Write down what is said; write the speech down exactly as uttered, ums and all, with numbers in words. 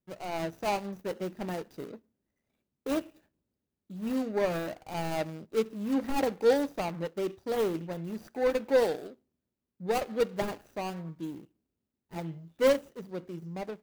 uh, songs that they come out to, if you were, um, if you had a goal song that they played when you scored a goal, what would that song be? And this is what these motherfuckers